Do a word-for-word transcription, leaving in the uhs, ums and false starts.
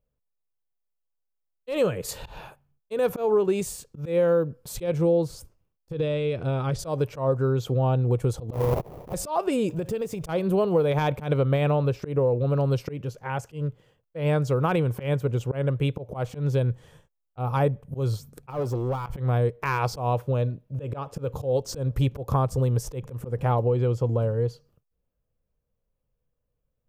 Anyways, N F L released their schedules today. Uh, I saw the Chargers one, which was hilarious. I saw the, the Tennessee Titans one where they had kind of a man on the street or a woman on the street just asking fans, or not even fans, but just random people questions. And uh, I was I was laughing my ass off when they got to the Colts and people constantly mistake them for the Cowboys. It was hilarious.